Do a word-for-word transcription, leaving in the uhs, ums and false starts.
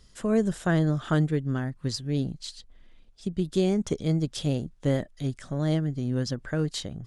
Before the final hundred mark was reached, he began to indicate that a calamity was approaching.